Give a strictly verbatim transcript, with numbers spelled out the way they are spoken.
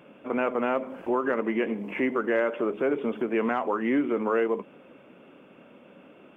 And up and up, we're going to be getting cheaper gas for the citizens because the amount we're using, we're able to